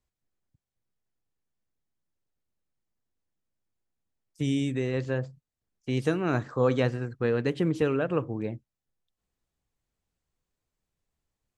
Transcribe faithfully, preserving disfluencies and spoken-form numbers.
Sí, de esas. Sí, son unas joyas esos juegos. De hecho, en mi celular lo jugué.